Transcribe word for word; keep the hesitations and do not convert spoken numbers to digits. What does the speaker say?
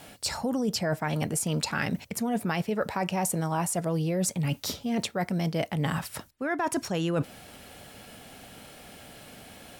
totally terrifying at the same time. It's one of my favorite podcasts in the last several years, and I can't recommend it enough. We're about to play you a